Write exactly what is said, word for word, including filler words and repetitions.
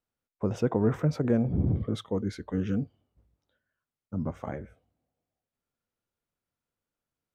For the sake of reference again, let's call this equation number five.